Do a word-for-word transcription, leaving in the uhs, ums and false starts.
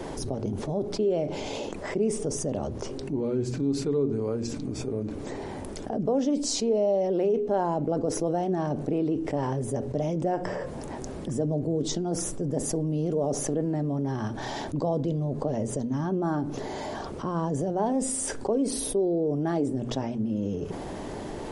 Gospodin Fotije, Hristos se rodi. Vaistinu se rodi, vaistinu se rodi. Božić je lepa, blagoslovena prilika za predah, za mogućnost da se u miru osvrnemo na godinu koja je za nama. A za vas, koji su najznačajniji